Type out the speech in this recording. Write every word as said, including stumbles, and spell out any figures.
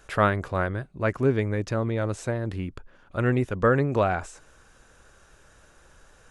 Try and climb it. Like living, they tell me, on a sand heap, underneath a burning glass.